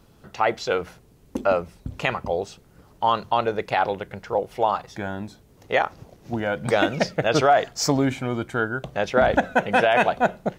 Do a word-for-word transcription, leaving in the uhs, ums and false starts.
types of, of chemicals on onto the cattle to control flies. Guns. Yeah. We got guns. That's right. Solution with a trigger. That's right. Exactly.